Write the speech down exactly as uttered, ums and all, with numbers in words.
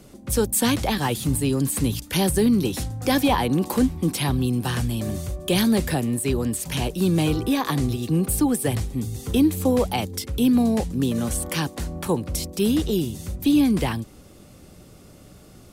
Zurzeit erreichen Sie uns nicht persönlich, da wir einen Kundentermin wahrnehmen. Gerne können Sie uns per E-Mail Ihr Anliegen zusenden. info at immo Bindestrich cap punkt de. Vielen Dank.